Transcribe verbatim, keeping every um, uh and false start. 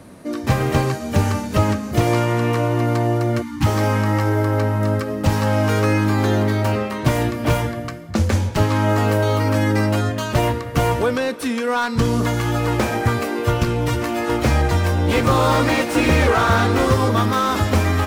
We me tiranu, Ibo me tiranu, mama.